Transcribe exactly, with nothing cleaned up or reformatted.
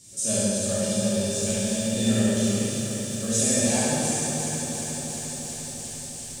set of instructions that is kind of in our routine. The first thing that happens